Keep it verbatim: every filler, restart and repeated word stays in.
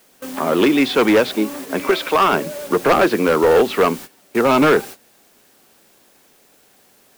are Lily Sobieski and Chris Klein, reprising their roles from Here on Earth.